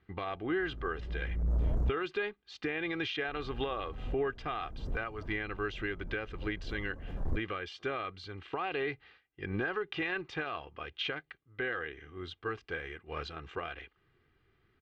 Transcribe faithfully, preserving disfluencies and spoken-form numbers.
Bob Weir's birthday. Thursday, Standing in the Shadows of Love, Four Tops. That was the anniversary of the death of lead singer Levi Stubbs. And Friday, You Never Can Tell by Chuck Berry, whose birthday it was on Friday.